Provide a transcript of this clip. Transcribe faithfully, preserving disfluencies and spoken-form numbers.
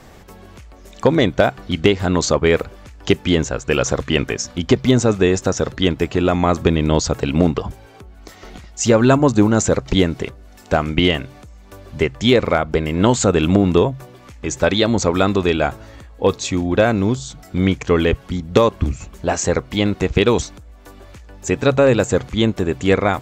Comenta y déjanos saber qué piensas de las serpientes y qué piensas de esta serpiente que es la más venenosa del mundo. Si hablamos de una serpiente también de tierra venenosa del mundo, estaríamos hablando de la Oxyuranus microlepidotus, la serpiente feroz. Se trata de la serpiente de tierra